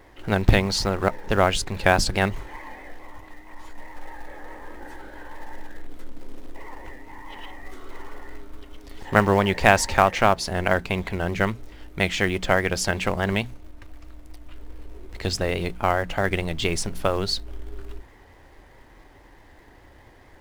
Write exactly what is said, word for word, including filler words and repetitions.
and then ping so the, the Rajas can cast again. Remember, when you cast Caltrops and Arcane Conundrum, make sure you target a central enemy, because they are targeting adjacent foes.